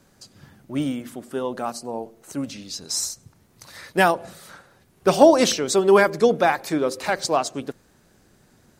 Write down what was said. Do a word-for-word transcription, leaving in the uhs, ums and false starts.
We fulfill God's law through Jesus. Now, the whole issue, so we have to go back to those texts last week.